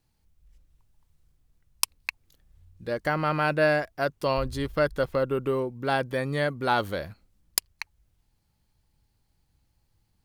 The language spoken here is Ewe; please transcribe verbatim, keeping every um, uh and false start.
Ɖeka mama ɖe etɔ̃ dzi ƒe teƒeɖoɖo blaade nye blaeve.